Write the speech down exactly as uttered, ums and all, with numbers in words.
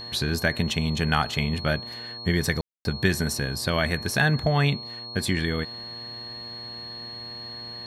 that can change and not change, but maybe it's like a list of businesses. So I hit this endpoint. That's usually always